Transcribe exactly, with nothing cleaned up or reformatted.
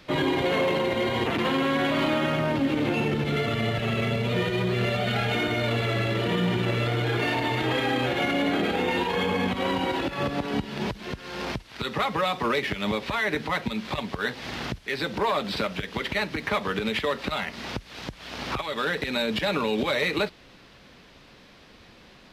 The proper operation of a fire department pumper is a broad subject which can't be covered in a short time. However, in a general way, let's